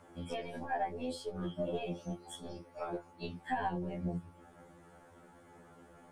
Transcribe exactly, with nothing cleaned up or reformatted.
igena indwara nyinshi mu gihe imiti itaweho.